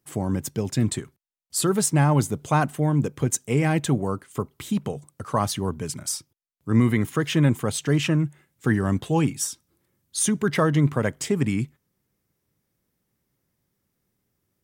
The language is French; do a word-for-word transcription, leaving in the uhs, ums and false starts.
it's built into. ServiceNow is the platform that puts A I to work for people across your business, removing friction and frustration for your employees, supercharging productivity,